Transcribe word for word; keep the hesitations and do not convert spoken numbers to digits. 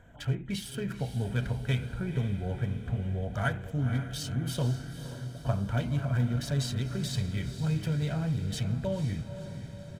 取必須服務嘅途徑，推動和平同和解，賦予少數群體以及係弱勢社區成員為敘利亞形成多元